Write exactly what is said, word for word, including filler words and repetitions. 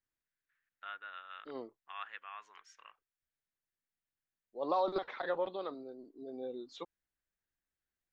لا ده امم اه هيبقى عظمة الصراحة. والله اقول لك حاجه برضو، انا من من السوبر